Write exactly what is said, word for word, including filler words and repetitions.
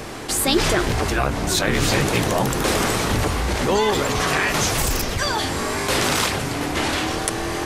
Sanctum. Did I say anything wrong? You're a catch.